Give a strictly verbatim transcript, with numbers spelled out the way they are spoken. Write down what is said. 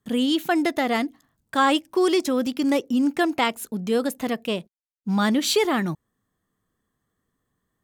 Refund തരാൻ കൈക്കൂലി ചോദിക്കുന്ന ഇൻകം ടാക്സ് ഉദ്യോഗസ്ഥരൊക്കെ മനുഷ്യരാണോ?